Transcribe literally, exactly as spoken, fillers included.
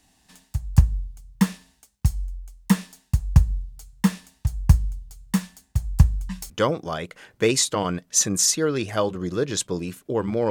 don't like based on sincerely held religious belief or moral